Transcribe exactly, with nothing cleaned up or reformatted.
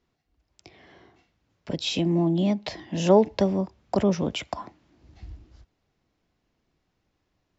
почему нет желтого кружочка